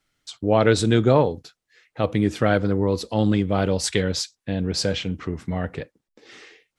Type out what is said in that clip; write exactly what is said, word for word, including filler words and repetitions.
Water's the new gold, helping you thrive in the world's only vital, scarce, and recession-proof market.